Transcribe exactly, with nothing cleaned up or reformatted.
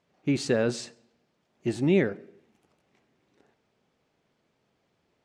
he says, is near.